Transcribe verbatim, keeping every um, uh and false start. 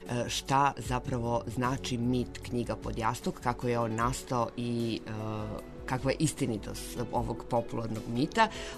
šta zapravo znači mit Knjiga pod jastuk, kako je on nastao i kakva je istinitost ovog popularnog mita.